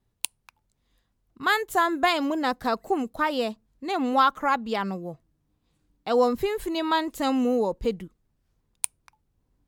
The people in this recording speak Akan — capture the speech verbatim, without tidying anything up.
Mantam bɛn mu na Kakum kwaeɛ ne mmoa korabea no wɔ. Ɛwɔ mfimfini mantam mu wɔ Pedu.